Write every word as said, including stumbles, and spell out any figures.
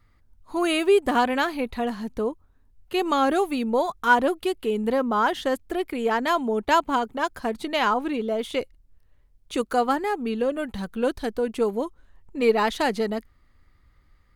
હું એવી ધારણા હેઠળ હતો કે મારો વીમો આરોગ્ય કેન્દ્રમાં શસ્ત્રક્રિયાના મોટાભાગના ખર્ચને આવરી લેશે. ચૂકવવાના બિલોનો ઢગલો થતો જોવો નિરાશાજનક